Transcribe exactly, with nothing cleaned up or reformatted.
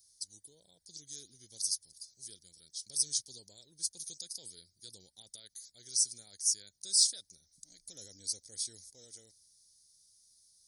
Facebooku, a po drugie lubię bardzo sport. Uwielbiam wręcz. Bardzo mi się podoba. Lubię sport kontaktowy. Wiadomo, atak, agresywne akcje. To jest świetne. No i kolega mnie zaprosił. Powiedział,